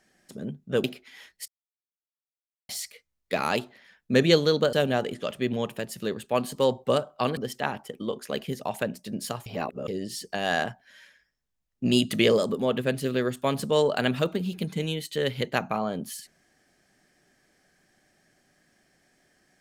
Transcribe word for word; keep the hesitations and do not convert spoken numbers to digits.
that weak guy. Maybe a little bit so now that he's got to be more defensively responsible, but on the stat, it looks like his offense didn't suffer here, though. His uh, need to be a little bit more defensively responsible, and I'm hoping he continues to hit that balance.